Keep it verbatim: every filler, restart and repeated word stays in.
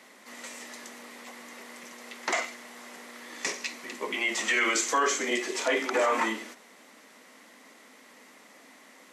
What we need to do is first we need to tighten down the